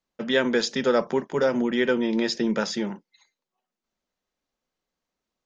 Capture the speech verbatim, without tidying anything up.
habían vestido la púrpura murieron en esta invasión.